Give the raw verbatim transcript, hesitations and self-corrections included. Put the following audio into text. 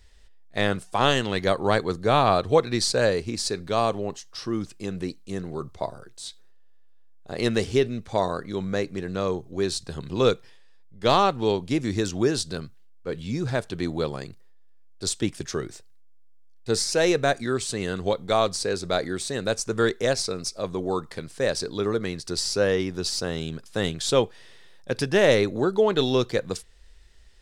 and finally got right with God, what did he say? He said, God wants truth in the inward parts. Uh, in the hidden part, you'll make me to know wisdom. Look, God will give you his wisdom, but you have to be willing to speak the truth, to say about your sin what God says about your sin. That's the very essence of the word confess. It literally means to say the same thing. So uh, today, we're going to look at the